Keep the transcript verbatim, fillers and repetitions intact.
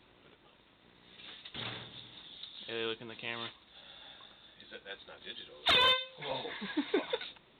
Hey, look in the camera. Is that, that's not digital. Whoa. Fuck.